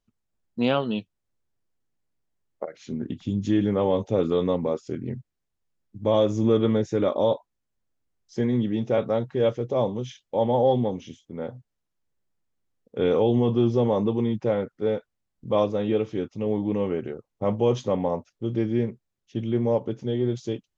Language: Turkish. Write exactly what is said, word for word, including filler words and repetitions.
Niye almayayım? Bak şimdi ikinci elin avantajlarından bahsedeyim. Bazıları mesela a, senin gibi internetten kıyafet almış ama olmamış üstüne. Ee, olmadığı zaman da bunu internette bazen yarı fiyatına uyguna veriyor. Hem bu açıdan mantıklı dediğin kirli muhabbetine gelirsek